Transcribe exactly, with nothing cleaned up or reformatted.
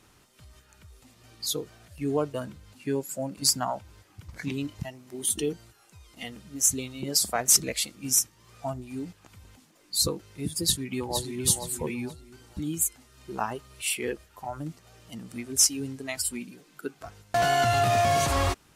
So you are done. Your phone is now clean and boosted, and miscellaneous file selection is on you. So if this video was useful for you, please like, share, comment, and we will see you in the next video. Goodbye.